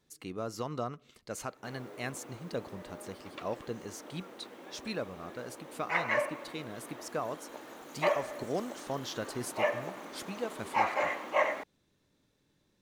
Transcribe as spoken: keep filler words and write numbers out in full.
sondern das hat einen ernsten Hintergrund tatsächlich auch, denn es gibt Spielerberater, es gibt Vereine, es gibt Trainer, es gibt Scouts, die aufgrund von Statistiken Spieler verpflichten.